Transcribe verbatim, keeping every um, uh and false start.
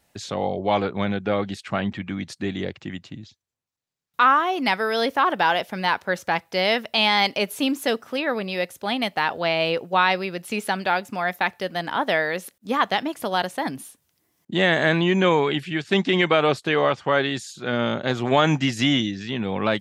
or while when a dog is trying to do its daily activities? I never really thought about it from that perspective, and it seems so clear when you explain it that way, why we would see some dogs more affected than others. Yeah, that makes a lot of sense. Yeah, and you know, if you're thinking about osteoarthritis uh, as one disease, you know, like